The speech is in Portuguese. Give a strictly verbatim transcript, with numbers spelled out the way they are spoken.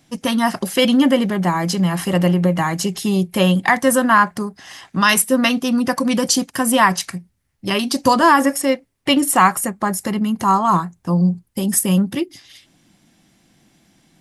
E tem a, o Feirinha da Liberdade, né? A Feira da Liberdade, que tem artesanato, mas também tem muita comida típica asiática. E aí, de toda a Ásia que você pensar, que você pode experimentar lá. Então, tem sempre.